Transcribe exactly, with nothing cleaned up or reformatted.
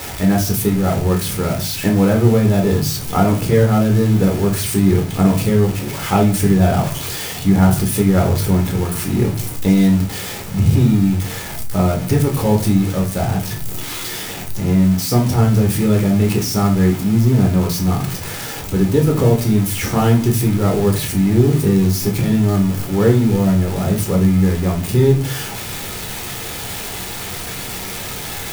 and that's to figure out what works for us. And whatever way that is, I don't care how that is that works for you. I don't care how you figure that out. You have to figure out what's going to work for you. And the uh, difficulty of that, and sometimes I feel like I make it sound very easy, and I know it's not. But the difficulty in trying to figure out what works for you is depending on where you are in your life, whether you're a young kid